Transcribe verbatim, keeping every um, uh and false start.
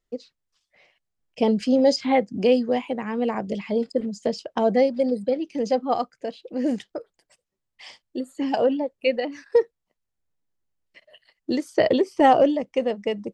كان في مشهد جاي واحد عامل عبد الحليم في المستشفى، اه ده بالنسبة لي كان شبهه أكتر بالظبط. لسه هقول لك كده. لسه لسه هقول لك كده بجد.